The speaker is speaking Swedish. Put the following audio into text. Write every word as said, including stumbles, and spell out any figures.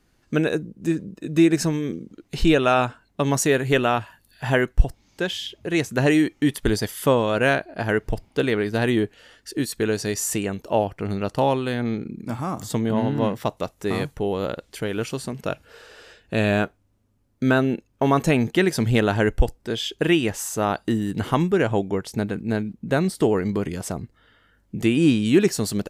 Men det, det är liksom hela, om man ser hela Harry Potters resa. Det här är ju utspelar sig före Harry Potter lever. Det här är ju utspelar sig sent artonhundratal Aha. som jag mm. har fattat det ja. på trailers och sånt där. Eh, men om man tänker liksom hela Harry Potters resa i när han börjar Hogwarts, när, det, när den storyn börjar sen. Det är ju liksom som ett